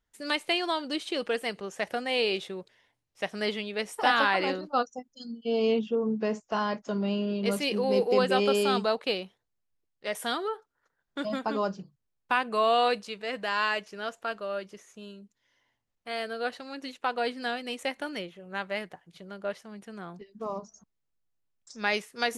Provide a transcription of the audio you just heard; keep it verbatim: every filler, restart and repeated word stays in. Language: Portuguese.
Mas tem o nome do estilo, por exemplo, sertanejo, sertanejo É, sertanejo eu universitário. gosto, sertanejo, universitário também, gosto Esse, de o, o Exalta M P B, Samba é o quê? É samba? é, pagode. Pagode, verdade. Nossa, pagode, sim. É, não gosto muito de pagode não e nem sertanejo, na verdade. Não gosto muito não. Eu gosto. Mas, mas